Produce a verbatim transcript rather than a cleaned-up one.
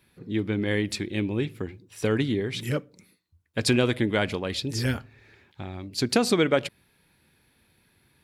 You've been married to Emily for thirty years. Yep. That's another congratulations. Yeah. Um, so tell us a little bit about your